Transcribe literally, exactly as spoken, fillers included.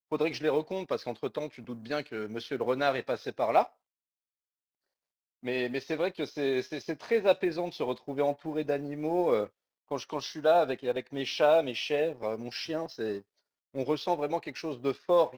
Faudrait que je les recompte parce qu'entre-temps, tu doutes bien que Monsieur le renard est passé par là. Mais, mais c'est vrai que c'est c'est- c'est très apaisant de se retrouver entouré d'animaux. euh, Quand je, quand je suis là avec, avec mes chats, mes chèvres, euh, mon chien, c'est, on ressent vraiment quelque chose de fort.